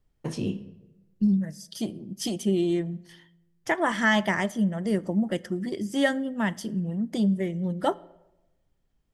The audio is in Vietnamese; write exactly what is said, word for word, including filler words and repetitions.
Chị. Nhưng mà chị chị thì chắc là hai cái thì nó đều có một cái thú vị riêng, nhưng mà chị muốn tìm về nguồn gốc.